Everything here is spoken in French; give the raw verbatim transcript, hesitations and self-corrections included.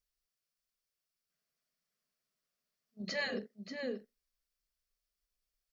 Deux, deux.